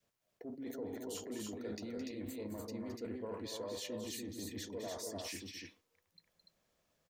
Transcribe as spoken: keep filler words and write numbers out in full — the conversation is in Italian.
Pubblica opuscoli educativi e informativi per i propri soci ed istituti scolastici.